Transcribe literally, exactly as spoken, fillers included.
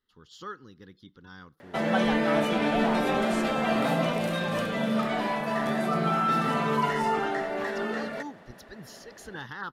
We're certainly going to keep an eye out for. It's been six and a half